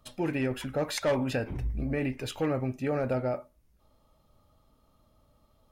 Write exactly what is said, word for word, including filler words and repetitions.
spurdi jooksul kaks kaugviset ning meelitas kolme punkti joone taga